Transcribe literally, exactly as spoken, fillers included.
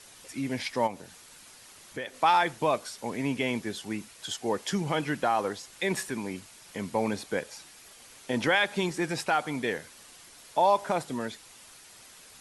it's even stronger. Bet five bucks on any game this week to score two hundred dollars instantly in bonus bets. And DraftKings isn't stopping there. All customers